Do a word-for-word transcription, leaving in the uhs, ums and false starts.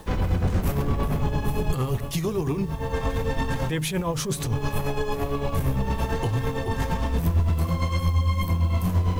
কি হলো অরুণ? দেবসেন অসুস্থ।